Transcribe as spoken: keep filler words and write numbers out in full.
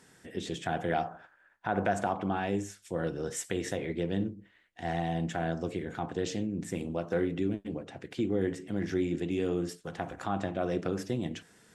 It's just trying to figure out how to best optimize for the space that you're given and trying to look at your competition and seeing what they're doing, what type of keywords, imagery, videos, what type of content are they posting, and